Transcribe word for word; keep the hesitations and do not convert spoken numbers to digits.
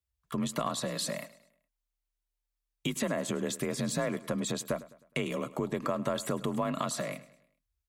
Tumista aseeseen. Itsenäisyydestä ja sen säilyttämisestä ei ole kuitenkaan taisteltu vain asein.